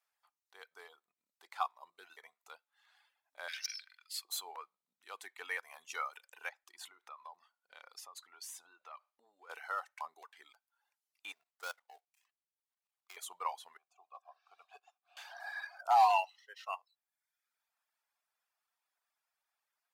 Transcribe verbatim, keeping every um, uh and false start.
Det, det, det kan han bevisligen inte. Eh, så, så jag tycker ledningen gör rätt i slutändan. Eh, sen skulle det svida oerhört han går till Inter och är så bra som vi trodde att han kunde bli. Ja, för fan.